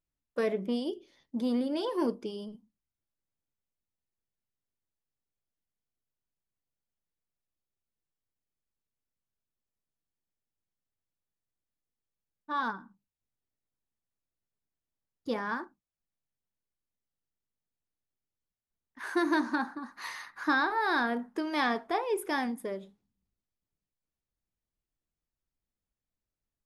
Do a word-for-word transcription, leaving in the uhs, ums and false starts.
पर भी गीली नहीं होती। हाँ। क्या? हाँ, तुम्हें आता है इसका आंसर?